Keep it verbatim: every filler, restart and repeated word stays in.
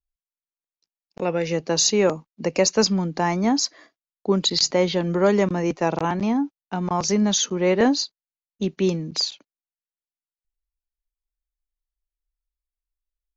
La vegetació d'aquestes muntanyes consisteix en brolla mediterrània amb alzines sureres i pins.